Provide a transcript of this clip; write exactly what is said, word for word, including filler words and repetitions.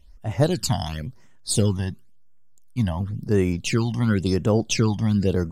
ahead of time so that, you know, the children or the adult children that are